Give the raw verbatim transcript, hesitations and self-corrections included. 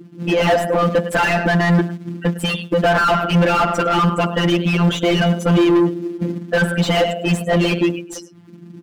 Die erste Unterzeichnerin verzichten darauf, im Rat zur Amtsamt der Regierung Stellung zu nehmen. Das Geschäft ist erledigt.